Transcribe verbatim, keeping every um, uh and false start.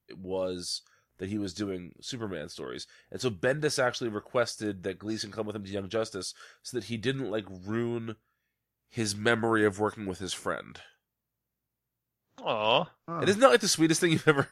was that he was doing Superman stories. And so Bendis actually requested that Gleason come with him to Young Justice so that he didn't, like, ruin his memory of working with his friend. Aww. And isn't that, like, the sweetest thing you've ever